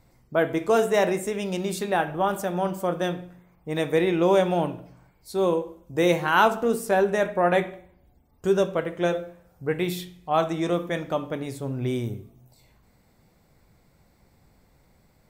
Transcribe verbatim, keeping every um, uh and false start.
but because they are receiving initially advance amount for them in a very low amount, so they have to sell their product to the particular British or the European companies only.